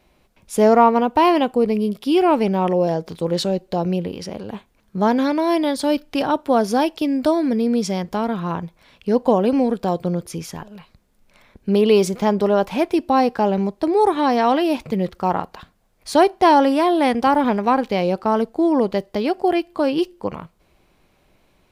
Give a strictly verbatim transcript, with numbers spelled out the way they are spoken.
Seuraavana päivänä kuitenkin Kirovin alueelta tuli soittoa miliselle. Vanha nainen soitti apua Zaikin Dom-nimiseen tarhaan, joka oli murtautunut sisälle. Milisithän tulivat heti paikalle, mutta murhaaja oli ehtinyt karata. Soittaja oli jälleen tarhan vartija, joka oli kuullut, että joku rikkoi ikkunan.